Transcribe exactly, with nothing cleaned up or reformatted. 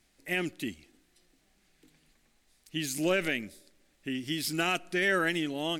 empty. He's living. He, he's not there any longer.